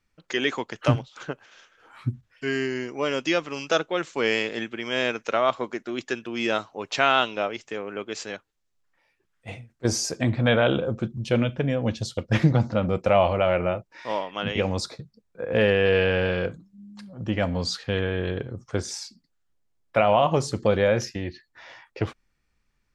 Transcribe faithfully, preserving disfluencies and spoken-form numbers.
Qué lejos que estamos. Eh, bueno, te iba a preguntar cuál fue el primer trabajo que tuviste en tu vida, o changa, viste, o lo que sea. Eh, Pues en general, eh, pues, yo no he tenido mucha suerte encontrando trabajo, la verdad. Oh, mal ahí. Digamos que, eh, digamos que, pues, trabajo se podría decir que